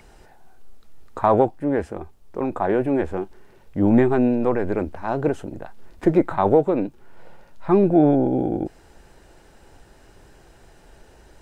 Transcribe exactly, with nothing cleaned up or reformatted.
가곡 중에서 또는 가요 중에서 유명한 노래들은 다 그렇습니다. 특히 가곡은 한국